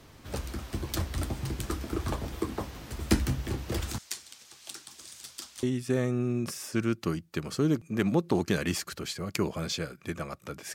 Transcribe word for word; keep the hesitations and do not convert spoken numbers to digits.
改善するといってもそれで、でもっと大きなリスクとしては今日お話は出なかったです